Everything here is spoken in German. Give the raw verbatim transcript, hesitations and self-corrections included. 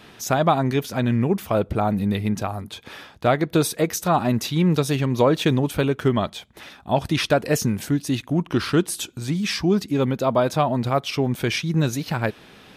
Cyberangriffs einen Notfallplan in der Hinterhand. Da gibt es extra ein Team, das sich um solche Notfälle kümmert. Auch die Stadt Essen fühlt sich gut geschützt. Sie schult ihre Mitarbeiter und hat schon verschiedene Sicherheiten